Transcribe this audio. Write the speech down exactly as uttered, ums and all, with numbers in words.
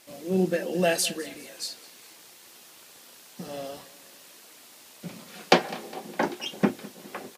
a little bit less radius. Uh,